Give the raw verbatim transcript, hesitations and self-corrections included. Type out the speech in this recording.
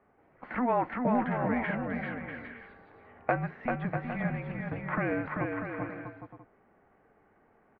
throughout all generations, and the seat of feelings and prayers.